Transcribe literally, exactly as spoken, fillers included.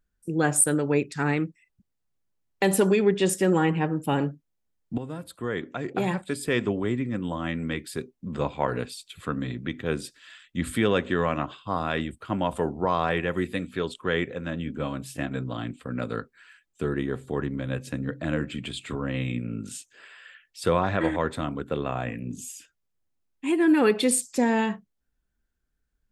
less than the wait time. And so we were just in line having fun. Well, that's great. I, yeah. I have to say the waiting in line makes it the hardest for me because you feel like you're on a high, you've come off a ride, everything feels great. And then you go and stand in line for another thirty or forty minutes and your energy just drains. So I have a hard time with the lines. I don't know. It just, uh,